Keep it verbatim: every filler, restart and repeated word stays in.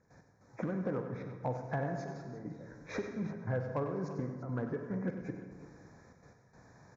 Given the location of Aransas Bay, shipping has always been a major industry.